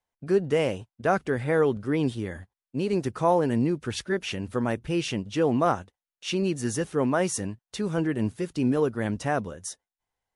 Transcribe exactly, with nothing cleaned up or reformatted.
Good day, Doctor Harold Green here, needing to call in a new prescription for my patient Jill Mott. She needs azithromycin, two hundred fifty milligram tablets.